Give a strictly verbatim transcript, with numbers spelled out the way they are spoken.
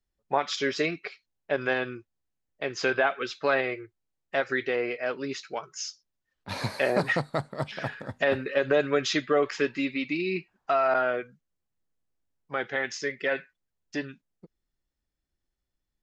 Monsters Incorporated, and then and so that was playing every day at least once. And and and then when she broke the D V D, uh, my parents didn't get didn't